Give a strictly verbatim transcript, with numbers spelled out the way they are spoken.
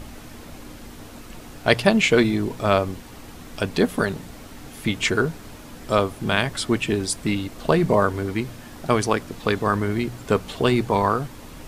I can show you um, a different feature of Max, which is the Play Bar movie. I always like the Play Bar movie. The Play Bar